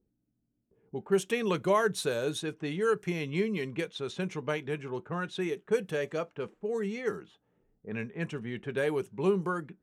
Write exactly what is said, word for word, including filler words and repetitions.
Well, Christine Lagarde says if the European Union gets a central bank digital currency, it could take up to four years. In an interview today with Bloomberg